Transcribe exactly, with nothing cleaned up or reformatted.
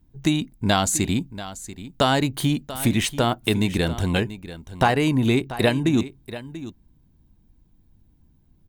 ത്തി നാസിരി, താരിഖി ഫിരിഷ്ത എന്നീ ഗ്രന്ഥങ്ങൾ തരൈനിലെ രണ്ട് യു